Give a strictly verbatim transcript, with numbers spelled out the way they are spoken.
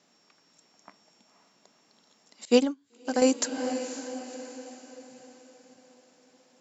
фильм рейд